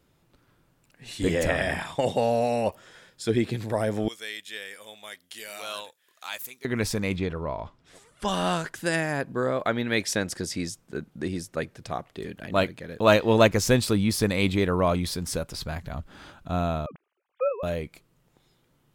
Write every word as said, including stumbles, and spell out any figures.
Big yeah. Time. Oh, so he can rival with A J. Oh, my God. Well, I think they're going to send A J to Raw. Fuck that, bro. I mean, it makes sense because he's the, the he's like the top dude. I like, get it. Like, well, like essentially, you send A J to Raw, you send Seth to SmackDown. Uh, like,